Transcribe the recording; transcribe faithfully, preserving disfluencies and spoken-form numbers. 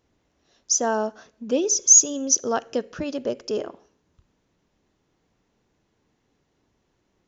So this seems like a pretty big deal.